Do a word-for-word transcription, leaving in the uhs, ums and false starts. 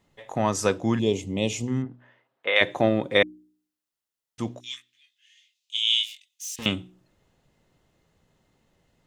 Com as agulhas mesmo, é com é do cu- sim.